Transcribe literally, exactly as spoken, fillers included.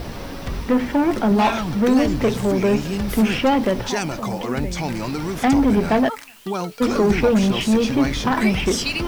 The form allowed three stakeholders to share their thoughts Gemma, Cotter and Tommy on the rooftop and develop well, social initiative partnerships.